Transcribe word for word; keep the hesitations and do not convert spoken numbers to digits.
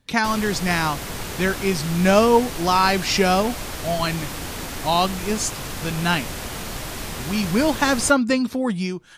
calendars now. There is no live show on August the ninth. We will have something for you